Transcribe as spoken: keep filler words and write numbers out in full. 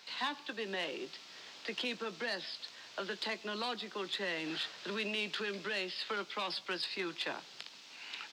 have to be made to keep abreast of the technological change that we need to embrace for a prosperous future.